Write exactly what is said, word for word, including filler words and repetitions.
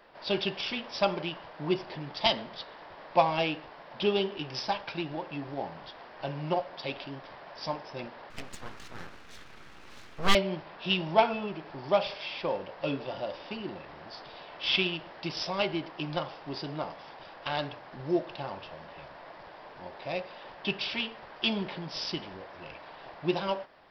So to treat somebody with contempt by doing exactly what you want and not taking something into account. When he rode roughshod over her feelings, she decided enough was enough and walked out on him. Okay? To treat inconsiderately, without